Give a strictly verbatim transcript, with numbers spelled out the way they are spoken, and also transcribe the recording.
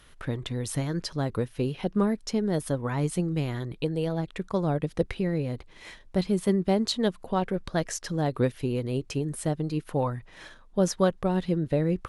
Printers and telegraphy had marked him as a rising man in the electrical art of the period, but his invention of quadruplex telegraphy in eighteen seventy-four was what brought him very